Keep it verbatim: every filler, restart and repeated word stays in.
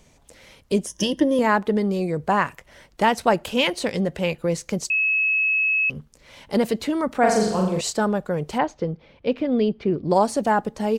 It's deep in the abdomen near your back. That's why cancer in the pancreas can start. And if a tumor presses on your stomach or intestine, it can lead to loss of appetite,